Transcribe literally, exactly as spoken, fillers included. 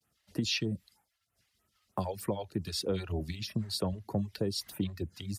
Die Auflage des Eurovision Song Contest findet diesen